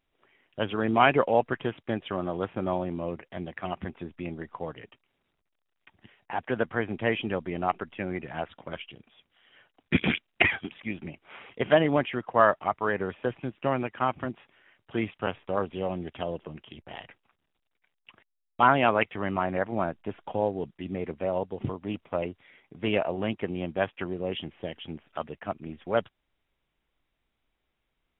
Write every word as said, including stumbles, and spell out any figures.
As a reminder, all participants are on a listen-only mode and the conference is being recorded. After the presentation, there'll be an opportunity to ask questions. Excuse me. If anyone should require operator assistance during the conference, please press star zero on your telephone keypad. Finally, I'd like to remind everyone that this call will be made available for replay via a link in the investor relations sections of the company's website.